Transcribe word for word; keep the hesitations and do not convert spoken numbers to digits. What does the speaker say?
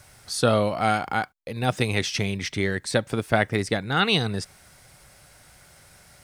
So uh, I, nothing has changed here except for the fact that he's got Nani on his